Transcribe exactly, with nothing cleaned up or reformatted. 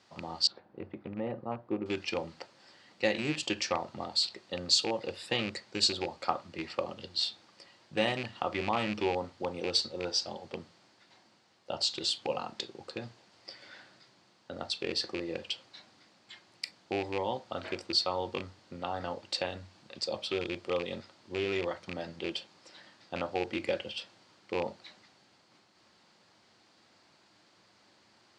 mask. If you can make that good of a jump, get used to Trout Mask and sort of think this is what Captain Beefheart is. Then have your mind blown when you listen to this album. That's just what I do, okay? And that's basically it. Overall, I'd give this album a nine out of ten. It's absolutely brilliant, really recommended, and I hope you get it. But